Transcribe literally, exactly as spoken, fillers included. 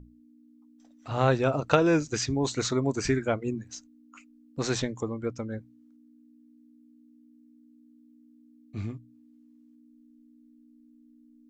Ah, ya, acá les decimos, les solemos decir gamines. No sé si en Colombia también. Ujú.